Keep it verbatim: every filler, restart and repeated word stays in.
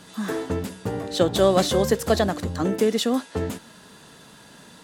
所長は小説家じゃなくて探偵でしょ。